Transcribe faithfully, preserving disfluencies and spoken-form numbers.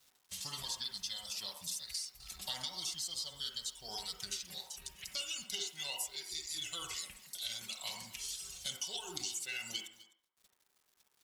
Pretty much getting Janis Joplin's face. I know that she said something against Corey that pissed you off. That didn't piss me off. It, it, it hurt him. And, um, and Corey was family.